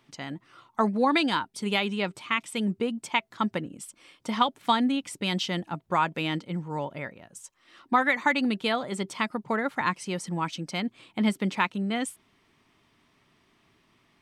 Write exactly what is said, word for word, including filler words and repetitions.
are warming up to the idea of taxing big tech companies to help fund the expansion of broadband in rural areas. Margaret Harding McGill is a tech reporter for Axios in Washington and has been tracking this.